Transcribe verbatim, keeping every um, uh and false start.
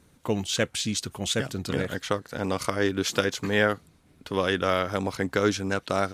concepties, de concepten ja, terecht. Ja, exact. En dan ga je dus steeds meer, terwijl je daar helemaal geen keuze in hebt daar,